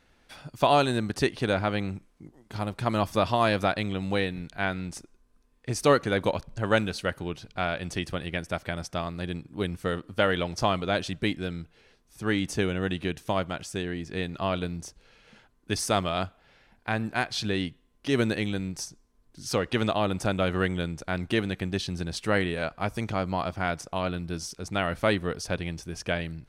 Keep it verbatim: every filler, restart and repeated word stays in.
for Ireland in particular, having kind of coming off the high of that England win, and historically they've got a horrendous record uh, in T twenty against Afghanistan. They didn't win for a very long time, but they actually beat them three two in a really good five-match series in Ireland this summer. And actually, given that England, sorry, given that Ireland turned over England, and given the conditions in Australia, I think I might have had Ireland as, as narrow favourites heading into this game.